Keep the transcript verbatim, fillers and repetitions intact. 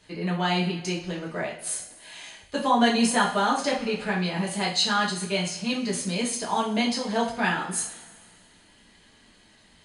In a way he deeply regrets. The former New South Wales Deputy Premier has had charges against him dismissed on mental health grounds.